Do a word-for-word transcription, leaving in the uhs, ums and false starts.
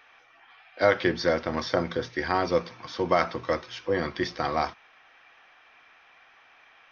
Elképzeltem a szemközti házat, a szobátokat, s olyan tisztán láttam,